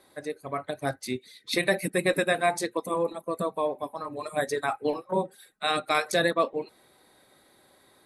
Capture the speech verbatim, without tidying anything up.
যে খাবারটা খাচ্ছি সেটা খেতে খেতে দেখা যাচ্ছে কোথাও না কোথাও ক- কখনো মনে হয় যে না অন্য কালচারে বা অন্য